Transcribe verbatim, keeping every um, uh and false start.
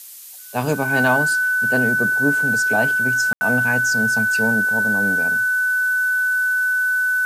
Darüber hinaus wird eine Überprüfung des Gleichgewichts von Anreizen und Sanktionen vorgenommen werden.